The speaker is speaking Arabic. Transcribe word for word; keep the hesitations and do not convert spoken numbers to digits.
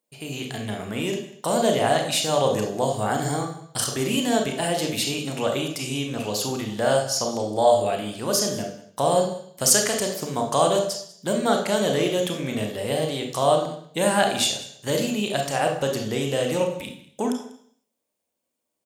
أن عمير قال لعائشة رضي الله عنها: أخبرينا بأعجب شيء رأيته من رسول الله صلى الله عليه وسلم. قال: فسكتت ثم قالت: لما كان ليلة من الليالي قال: يا عائشة ذريني أتعبد الليلة لربي. قلت: